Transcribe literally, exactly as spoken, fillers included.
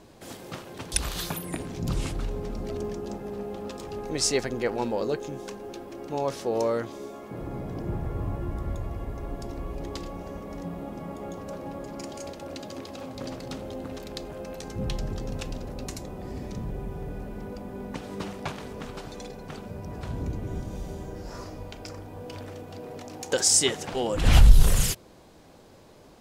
Let me see if I can get one more. Looking more for... the Sith Order.